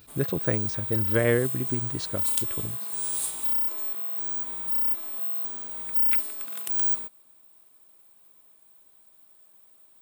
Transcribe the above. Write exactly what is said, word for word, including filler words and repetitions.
Little things have invariably been discussed between us.